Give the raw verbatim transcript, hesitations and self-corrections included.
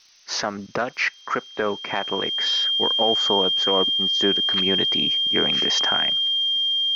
Some Dutch crypto-Catholics were also absorbed into the community during this time.